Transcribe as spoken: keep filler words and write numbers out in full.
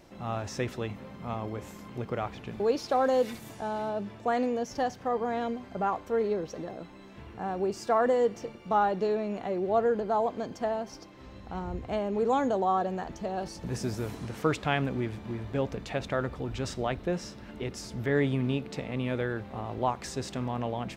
uh, safely uh, with liquid oxygen. We started uh, planning this test program about three years ago. Uh, we started by doing a water development test, um, and we learned a lot in that test. This is the, the first time that we've, we've built a test article just like this. It's very unique to any other uh, lock system on a launch